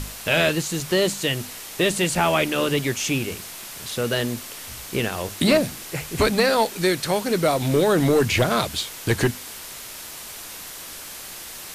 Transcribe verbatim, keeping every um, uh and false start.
uh, this is this, and this is how I know that you're cheating. So then, you know. Yeah, but now they're talking about more and more jobs that could